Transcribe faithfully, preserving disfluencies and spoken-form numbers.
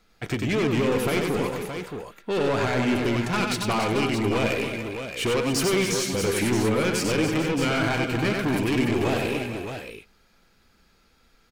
I could view your faith walk, or how you've been touched by leading the way. Short and sweet, but a few words letting people know how to connect with leading the way.